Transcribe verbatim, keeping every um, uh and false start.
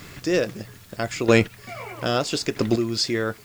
did, actually. Uh, let's just get the blues here.